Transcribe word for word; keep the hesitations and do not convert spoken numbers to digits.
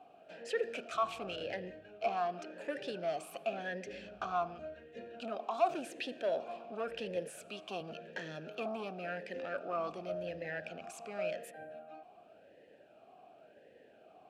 sort of cacophony and and quirkiness and um, you know, all these people working and speaking um, in the American art world and in the American experience.